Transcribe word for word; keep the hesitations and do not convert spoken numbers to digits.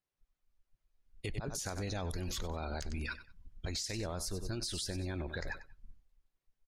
Epaltza bera horren froga garbia, paisaia batzuetan zuzenean okerra.